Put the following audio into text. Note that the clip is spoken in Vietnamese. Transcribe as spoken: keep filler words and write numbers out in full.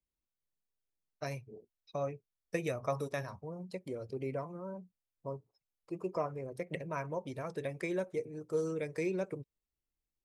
Ê, thôi, tới giờ con tôi tan học á, chắc giờ tôi đi đón nó. Thôi, cứ cứ con đi là chắc để mai mốt gì đó tôi đăng ký lớp, cứ đăng ký lớp trung